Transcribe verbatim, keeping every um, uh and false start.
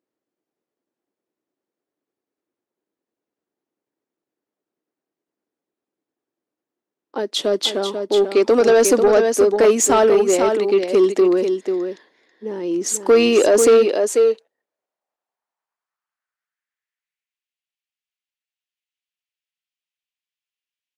अच्छा, अच्छा, ओके तो मतलब ऐसे बहुत कई साल हो गए हैं क्रिकेट खेलते हुए खेलते हुए नाइस कोई ऐसे ऐसे